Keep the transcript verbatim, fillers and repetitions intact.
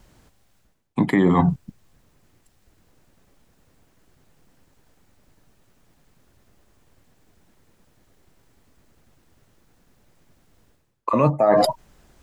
Incrível. Vou anotar aqui.